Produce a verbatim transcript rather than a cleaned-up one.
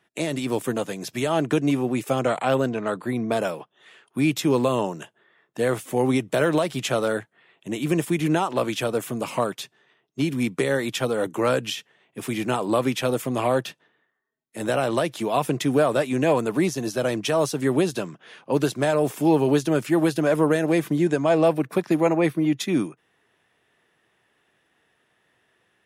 and evil for nothings. Beyond good and evil, we found our island and our green meadow. We two alone. Therefore, we had better like each other, and even if we do not love each other from the heart, need we bear each other a grudge if we do not love each other from the heart? And that I like you often too well, that you know, and the reason is that I am jealous of your wisdom. Oh, this mad old fool of a wisdom, if your wisdom ever ran away from you, then my love would quickly run away from you too.